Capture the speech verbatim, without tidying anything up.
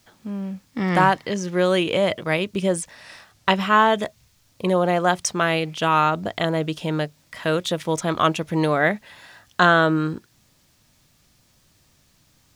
Mm. Mm. That is really it, right? Because I've had, you know, when I left my job and I became a coach, a full-time entrepreneur, um,